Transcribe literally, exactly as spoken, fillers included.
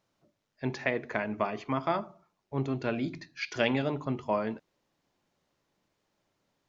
Enthält keinen Weichmacher und unterliegt strengeren Kontrollen